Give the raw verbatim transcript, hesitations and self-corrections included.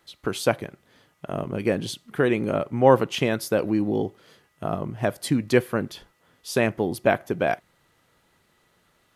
per second. Um, again, just creating a, more of a chance that we will um, have two different samples back to back.